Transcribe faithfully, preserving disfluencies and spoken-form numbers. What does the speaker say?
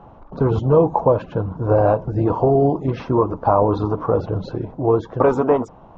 There's no question that the whole issue of the powers of the presidency was... Президент